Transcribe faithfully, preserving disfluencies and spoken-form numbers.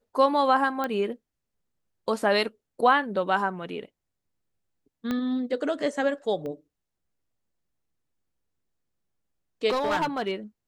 cómo vas a morir o saber cuándo vas a morir. Mm, yo creo que saber cómo. Que ¿Cómo vas a cuándo. morir?